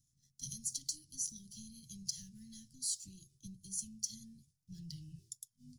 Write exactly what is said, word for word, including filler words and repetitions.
The Institute is located in Tabernacle Street in Islington, London.